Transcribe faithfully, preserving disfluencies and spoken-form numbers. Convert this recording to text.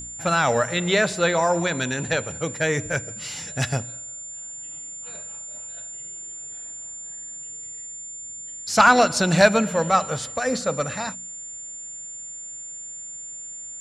an hour. And yes, they are women in heaven, okay? Silence in heaven for about the space of a half.